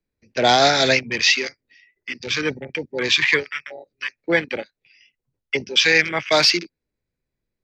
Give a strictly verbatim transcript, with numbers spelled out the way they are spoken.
entrada a la inversión. Entonces, de pronto, por eso es que uno no, no encuentra. Entonces, es más fácil